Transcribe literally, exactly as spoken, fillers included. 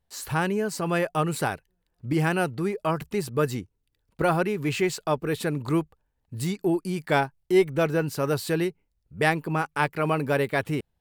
स्थानीय समयअनुसार बिहान दुई अठतिस बजी प्रहरी विशेष अपरेसन ग्रुप, जिओईका एक दर्जन सदस्यले ब्याङ्कमा आक्रमण गरेका थिए।